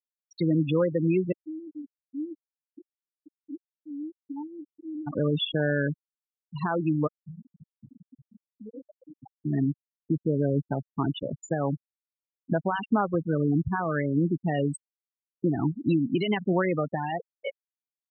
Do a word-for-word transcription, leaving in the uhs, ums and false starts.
to enjoy the music. Not really sure how you look, and then you feel really self-conscious. So the flash mob was really empowering because, you know, you, you didn't have to worry about that.